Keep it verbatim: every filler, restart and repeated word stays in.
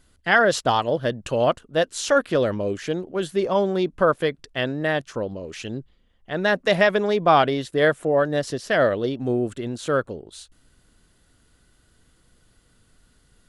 Aristotle had taught that circular motion was the only perfect and natural motion, and that the heavenly bodies therefore necessarily moved in circles.